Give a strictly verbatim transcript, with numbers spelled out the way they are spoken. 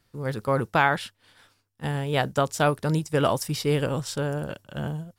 Toen werd de code paars. Uh, ja, dat zou ik dan niet willen adviseren als, uh, uh,